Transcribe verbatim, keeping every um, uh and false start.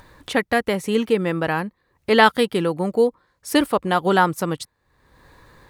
چھٹہ تحصیل کے ممبران علاقے کے لوگوں کو صرف اپنا غلام سمجھتے